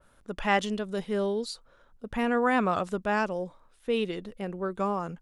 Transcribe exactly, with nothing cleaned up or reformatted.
The pageant of the hills, the panorama of the battle, faded and were gone.